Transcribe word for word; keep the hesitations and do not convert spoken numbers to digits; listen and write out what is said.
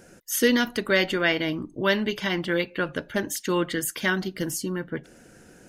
Soon after graduating, Wynne became director of the Prince George's County Consumer Protection.